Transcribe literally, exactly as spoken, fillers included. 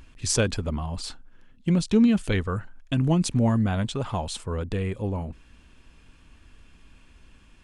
He said to the mouse, "You must do me a favor and once more manage the house for a day alone."